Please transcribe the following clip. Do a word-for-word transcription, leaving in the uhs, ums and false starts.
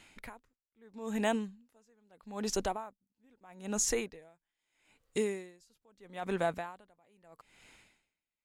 kapløb mod hinanden, for at se, hvem der kom hurtigst, og der var vildt mange inde og se det, og øh, så spurgte de, om jeg ville være vært, og der var en, der var